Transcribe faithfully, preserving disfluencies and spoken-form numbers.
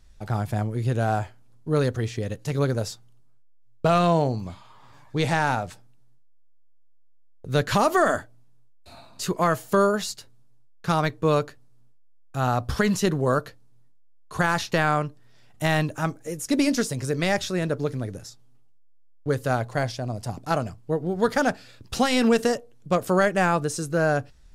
Comic fan, we could uh, really appreciate it. Take a look at this. Boom. We have the cover to our first comic book uh, printed work, Crashdown. And um, it's going to be interesting because it may actually end up looking like this with uh, Crashdown on the top. I don't know. We're, we're kind of playing with it. But for right now, this is the